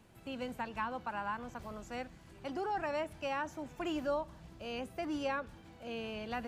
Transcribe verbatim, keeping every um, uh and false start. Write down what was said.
Steven Salgado para darnos a conocer el duro revés que ha sufrido eh, este día eh, la